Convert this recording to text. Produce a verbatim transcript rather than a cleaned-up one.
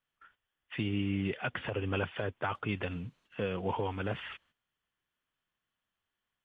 في أكثر الملفات تعقيدا وهو ملف